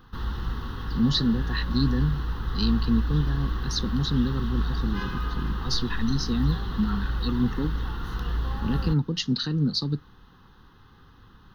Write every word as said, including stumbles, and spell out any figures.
الموسم ده تحديدا يمكن يكون ده أسوأ موسم ليفربول في العصر الحديث يعني مع يورجن كلوب، ولكن ما كنتش متخيل ان اصابه